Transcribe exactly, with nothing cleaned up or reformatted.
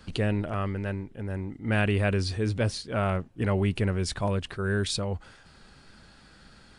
weekend, um, and then and then Maddie had his his best uh, you know weekend of his college career. So